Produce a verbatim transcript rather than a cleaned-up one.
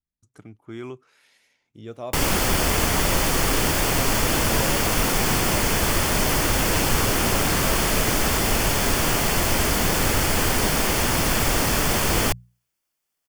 Tranquilo. E eu estava